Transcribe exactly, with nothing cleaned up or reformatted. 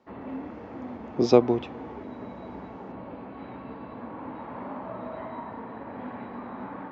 забудь